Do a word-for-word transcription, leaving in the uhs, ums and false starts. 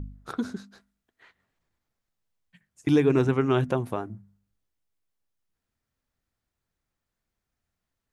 Sí le conoce, pero no es tan fan.